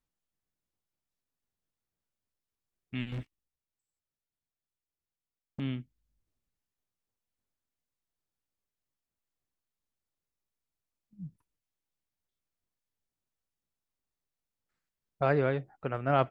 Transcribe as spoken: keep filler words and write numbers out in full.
مم. مم. ايوه ايوه كنا بنلعب